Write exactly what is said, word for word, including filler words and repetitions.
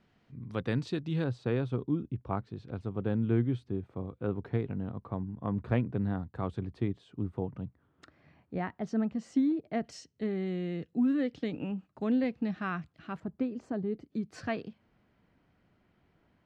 Hvordan ser de her sager så ud i praksis? Altså, hvordan lykkes det for advokaterne at komme omkring den her kausalitetsudfordring? Ja, altså man kan sige, at øh, udviklingen grundlæggende har, har fordelt sig lidt i tre